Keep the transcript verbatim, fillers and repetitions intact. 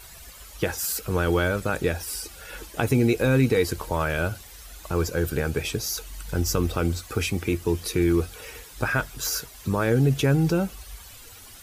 Yes, am I aware of that? Yes. I think in the early days of choir, I was overly ambitious and sometimes pushing people to perhaps my own agenda.